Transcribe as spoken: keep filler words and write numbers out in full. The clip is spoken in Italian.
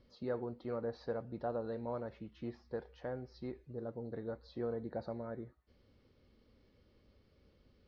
Sia continua ad essere abitata dai monaci cistercensi della congregazione di Casamari.